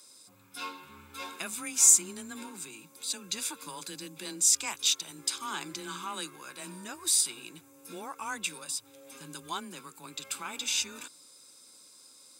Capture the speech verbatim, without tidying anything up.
Every scene in the movie, so difficult it had been sketched and timed in Hollywood, and no scene more arduous than the one they were going to try to shoot